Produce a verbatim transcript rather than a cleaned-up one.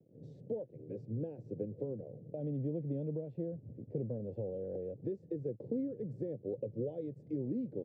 sparking this massive inferno. I mean, if you look at the underbrush here, it could have burned this whole area. This is a clear example of why it's illegal